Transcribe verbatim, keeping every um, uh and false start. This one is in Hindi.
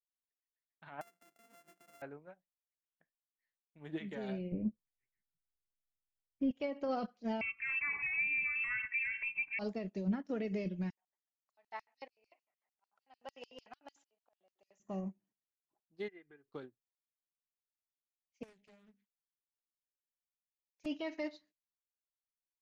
हाँ, खा लूंगा, मुझे क्या है। जी ठीक है, तो अब कॉल करती हूँ ना थोड़ी देर में। और टाइम पे रहिए, आपका नंबर यही है ना, मैं सेव कर लेती हूँ इसको। जी जी बिल्कुल। ठीक है। ठीक है फिर।